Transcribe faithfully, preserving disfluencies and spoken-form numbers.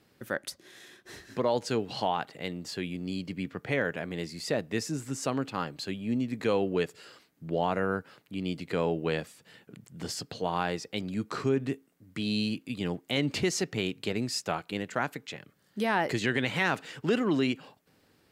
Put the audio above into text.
Revert. But also hot, and so you need to be prepared. I mean, as you said, this is the summertime, so you need to go with water, you need to go with the supplies, and you could be, you know, anticipate getting stuck in a traffic jam. Yeah. Because you're going to have literally